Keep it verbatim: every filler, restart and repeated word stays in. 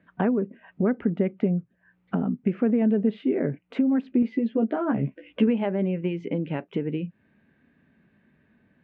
I would. We're predicting um, before the end of this year, two more species will die. Do we have any of these in captivity?